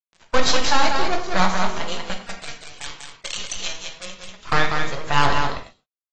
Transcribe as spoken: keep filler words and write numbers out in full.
When she tried to withdraw some money from her A T M, the A T M was invalid.